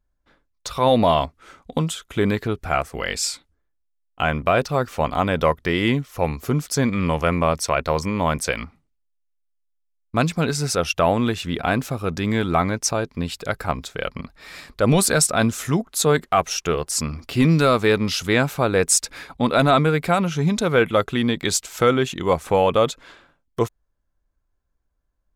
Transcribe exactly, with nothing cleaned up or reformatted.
Trauma und Clinical Pathways. Ein Beitrag von anedoc punkt de vom fünfzehnten November zweitausendneunzehn. Manchmal ist es erstaunlich, wie einfache Dinge lange Zeit nicht erkannt werden. Da muss erst ein Flugzeug abstürzen, Kinder werden schwer verletzt und eine amerikanische Hinterwäldlerklinik ist völlig überfordert,